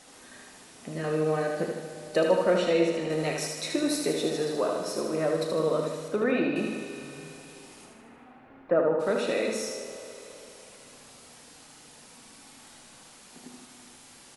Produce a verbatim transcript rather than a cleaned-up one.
And now we want to put double crochets in the next two stitches as well. So we have a total of three double crochets.